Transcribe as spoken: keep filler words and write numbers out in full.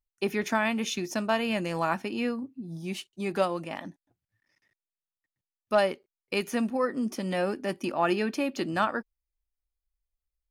if you're trying to shoot somebody and they laugh at you, you sh- you go again. But it's important to note that the audio tape did not record